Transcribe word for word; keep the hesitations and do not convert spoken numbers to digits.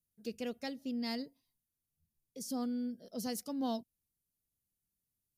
que creo que al final son, o sea, es como